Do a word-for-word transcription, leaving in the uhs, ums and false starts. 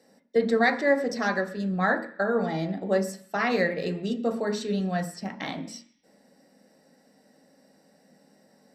The director of photography, Mark Irwin, was fired a week before shooting was to end.